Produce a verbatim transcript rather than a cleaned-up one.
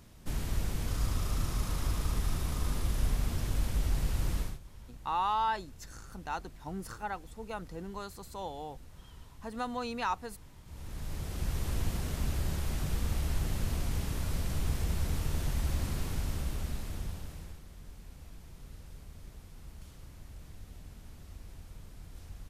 아, 참 나도 병사라고 소개하면 되는 거였었어. 하지만 뭐 이미 앞에서